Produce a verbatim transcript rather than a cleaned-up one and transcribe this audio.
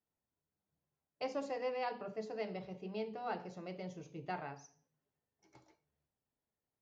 Eso se debe al proceso de envejecimiento al que someten sus guitarras.